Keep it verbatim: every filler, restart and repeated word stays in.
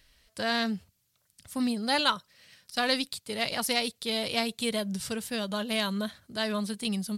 For min del da, så er det viktigere, altså jeg er, ikke, jeg er ikke redd for å føde alene. Det er uansett ingen som